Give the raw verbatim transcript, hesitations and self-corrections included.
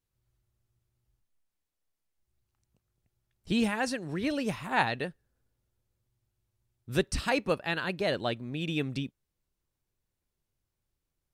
He hasn't really had the type of, and I get it, like medium deep